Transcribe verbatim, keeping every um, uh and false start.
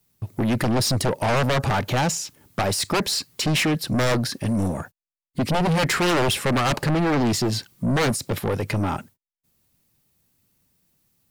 where you can listen to all of our podcasts, buy scripts, t-shirts, mugs, and more. You can even hear trailers from our upcoming releases months before they come out.